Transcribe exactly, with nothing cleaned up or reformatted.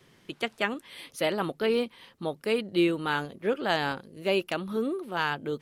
thì chắc chắn sẽ là một cái một cái điều mà rất là gây cảm hứng và được